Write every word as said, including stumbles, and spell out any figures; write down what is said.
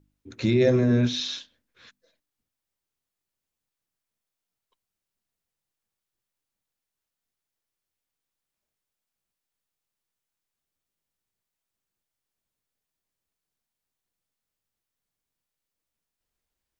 pequenas.